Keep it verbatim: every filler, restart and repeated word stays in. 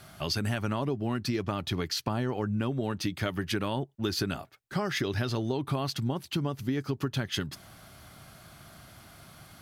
And have an auto warranty about to expire or no warranty coverage at all? Listen up. CarShield has a low-cost month-to-month vehicle protection.